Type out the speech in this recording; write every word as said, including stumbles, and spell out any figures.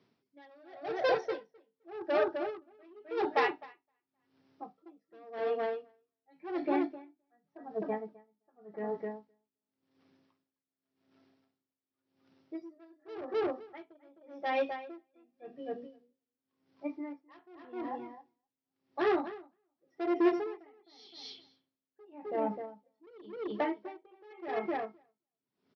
Let's go see. No, go, go. Bring it back. Oh, please go away. And come again. Some of the girls. Some of the girls. Girl. This is really cool. Cool. I think this is nice. The bee. It's nice. Yeah. Wow. It's gonna be a surprise. Shh. Come here, girl. Me. Back, back, back, girl.